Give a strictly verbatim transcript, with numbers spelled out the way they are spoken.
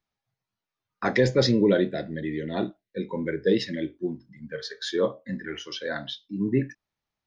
Aquesta singularitat meridional el converteix en el punt d'intersecció entre els oceans Índic